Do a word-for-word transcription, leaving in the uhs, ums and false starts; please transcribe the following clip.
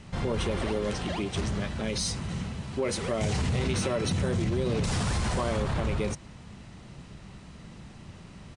Of course, you have to go rescue Peach. Isn't that nice? What a surprise. And he started as Kirby, really. Mario kind of gets